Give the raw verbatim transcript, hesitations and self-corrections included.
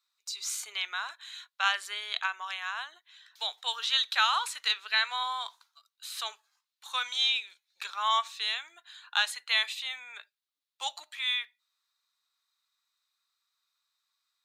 du cinéma basé à Montréal. Bon, pour Gilles Carle, c'était vraiment son premier grand film. Euh, c'était un film beaucoup plus